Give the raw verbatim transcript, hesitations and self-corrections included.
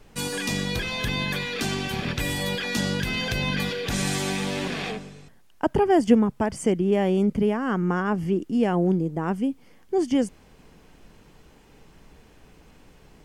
Através de uma parceria entre a AMAV e a Unidave, nos dias